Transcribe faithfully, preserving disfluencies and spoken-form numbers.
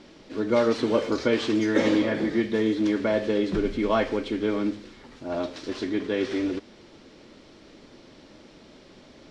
Regardless of what profession you're in, you have your good days and your bad days, but if you like what you're doing, uh, it's a good day at the end of the day.